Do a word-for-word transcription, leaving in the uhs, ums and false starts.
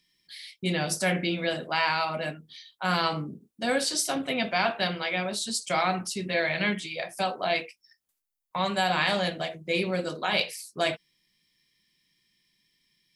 you know, started being really loud. And um, there was just something about them. Like I was just drawn to their energy. I felt like on that island, like they were the life. Like